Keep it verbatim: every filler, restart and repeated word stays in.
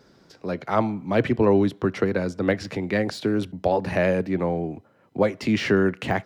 Like, I'm, my people are always portrayed as the Mexican gangsters, bald head, you know, white T-shirt, khaki